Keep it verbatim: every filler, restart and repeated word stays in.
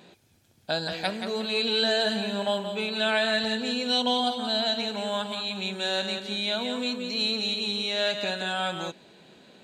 الحمد لله رب العالمين الرحمن الرحيم مالك يوم الدين إياك نعبد